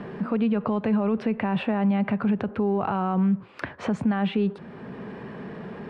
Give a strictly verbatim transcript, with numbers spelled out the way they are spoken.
Chodiť okolo tej horúcej kaše a nejak akože to tu um, sa snažiť